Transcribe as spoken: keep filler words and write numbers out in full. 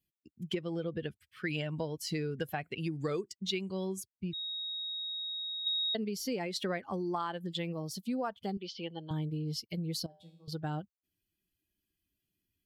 give a little bit of preamble to the fact that you wrote jingles before N B C. I used to write a lot of the jingles. If you watched N B C in the nineties and you saw jingles about